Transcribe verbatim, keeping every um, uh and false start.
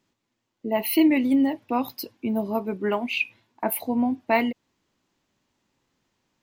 La Fémeline porte une robe blanche à froment pâle.